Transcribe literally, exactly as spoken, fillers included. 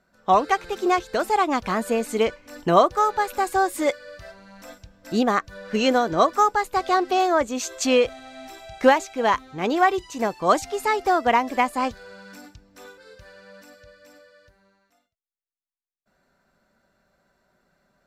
本格的な一皿が完成する濃厚パスタソース。今冬の濃厚パスタキャンペーンを実施中。詳しくはなにわリッチの公式サイトをご覧ください。